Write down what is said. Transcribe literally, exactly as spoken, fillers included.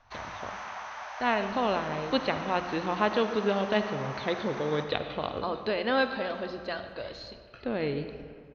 讲话。但后来不讲话之后，他就不知道再怎么开口跟我讲话了。哦，对，那位朋友会是这样的个性。对。